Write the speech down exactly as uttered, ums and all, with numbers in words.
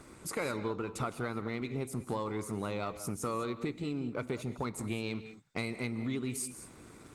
He's got a little bit of touch around the rim. He can hit some floaters and layups, and so fifteen efficient points a game, and and really